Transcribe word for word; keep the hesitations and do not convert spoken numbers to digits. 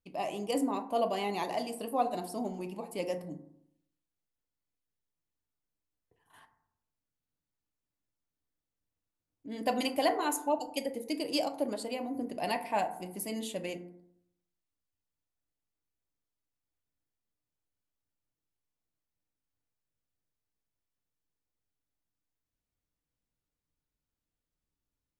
يبقى انجاز مع الطلبه، يعني على الاقل يصرفوا على نفسهم ويجيبوا احتياجاتهم. مم، طب من الكلام مع اصحابك كده، تفتكر ايه اكتر مشاريع ممكن تبقى ناجحه في في سن الشباب؟